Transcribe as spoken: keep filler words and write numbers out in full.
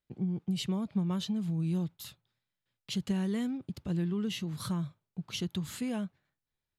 נשמעות ממש נבואיות. כשתיעלם, יתפללו לשובך, וכשתופיע,